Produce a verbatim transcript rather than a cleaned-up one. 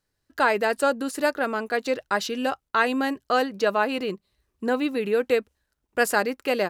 कायदाचो दुसऱ्या क्रमांकाचेर आशिल्लो आयमन अल जवाहिरीन नवी व्हिडिओ टेप प्रसारीत केल्या.